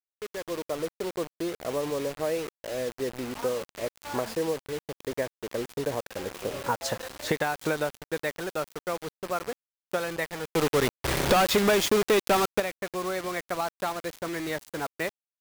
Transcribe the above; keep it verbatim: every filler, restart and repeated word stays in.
Collection করছি, আমার মনে হয় যে বিগত এক মাসের মধ্যে সবথেকে আজকে কালেকশনটা হট কালেকশন। আচ্ছা, সেটা আসলে দর্শকদের দেখালে দর্শকরাও বুঝতে পারবে। চলেন দেখানো শুরু করি। তো আশিক ভাই, শুরুতে চমৎকার একটা গরু এবং একটা বাচ্চা আমাদের সামনে নিয়ে আসছেন আপনি।